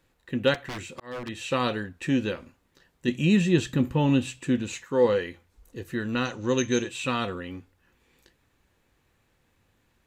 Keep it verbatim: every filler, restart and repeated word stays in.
conductors already soldered to them. The easiest components to destroy, if you're not really good at soldering,